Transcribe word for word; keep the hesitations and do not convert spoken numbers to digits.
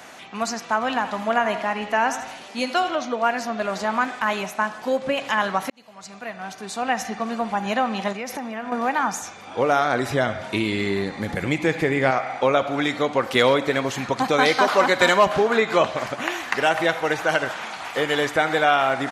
Hemos estado en la tómbola de Cáritas y en todos los lugares donde los llaman, ahí está COPE Albacete. Y como siempre, no estoy sola, estoy con mi compañero Miguel Dieste. Miguel, muy buenas. Hola, Alicia. Y me permites que diga hola público porque hoy tenemos un poquito de eco porque tenemos público. Gracias por estar en el stand de la